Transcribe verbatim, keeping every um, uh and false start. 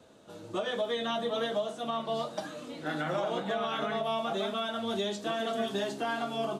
भवे भवेनादि भवे भवसमां भव नमो देवाय नमो ज्येष्ठाय नमो ज्येष्ठाय नमो